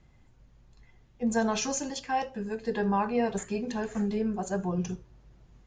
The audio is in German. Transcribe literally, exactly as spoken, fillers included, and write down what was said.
In seiner Schusseligkeit bewirkte der Magier das Gegenteil von dem, was er wollte.